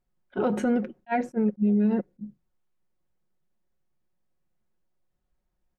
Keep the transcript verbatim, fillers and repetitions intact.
Atanıp gidersin diye mi?